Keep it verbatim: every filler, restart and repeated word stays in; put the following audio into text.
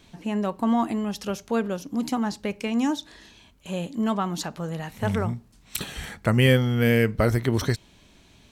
haciendo como en nuestros pueblos mucho más pequeños eh, no vamos a poder hacerlo. Uh-huh. También eh, parece que busquéis